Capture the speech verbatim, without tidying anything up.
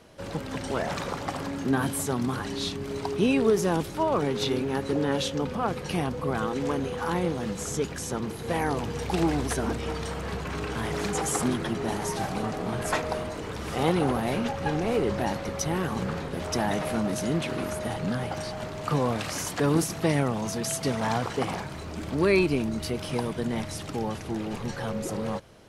Well, not so much. He was out foraging at the National Park campground when the island sicked some feral ghouls on him. Island's a sneaky bastard when it wants to be. Anyway, he made it back to town, but died from his injuries that night. Of course, those ferals are still out there, waiting to kill the next poor fool who comes along.